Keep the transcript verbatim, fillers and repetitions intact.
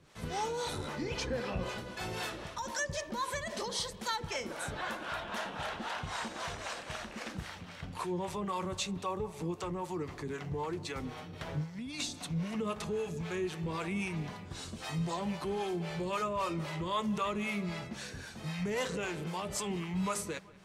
Ինչ եղավ։ Ականջիդ բազերը թող շստակեց։ Քո ավան առաջին տարով ոտանավոր եմ գրել, Մարի ջան։ Միշտ մունաթով մեր Մարին, մանգո, մարալ, մանդարին, մեղր, մածուն, մսե։